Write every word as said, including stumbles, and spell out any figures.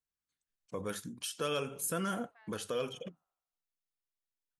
فبشتغل سنة، بشتغل شهر.